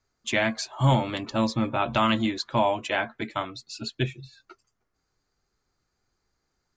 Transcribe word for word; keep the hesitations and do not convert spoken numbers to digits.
Jack's home and tells him about Donahue's call, Jack becomes suspicious.